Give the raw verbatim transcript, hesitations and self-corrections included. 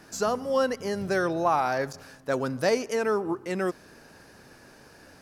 Someone in their lives that when they enter, enter